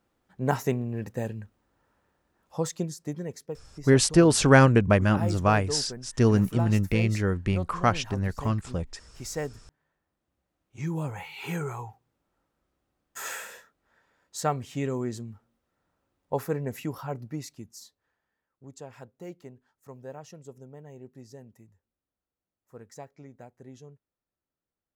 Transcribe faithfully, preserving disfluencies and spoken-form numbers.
Nothing in return. Hoskins didn't expect this. We're still surrounded by mountains of ice, still in imminent danger of being crushed in their conflict. He said, "You are a hero." Some heroism. Offering a few hard biscuits, which I had taken from the rations of the men I represented. For exactly that reason,